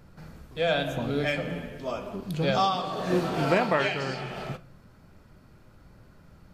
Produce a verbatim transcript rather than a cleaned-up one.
Yeah, and, and blood. Yeah. Um, vampires yes. are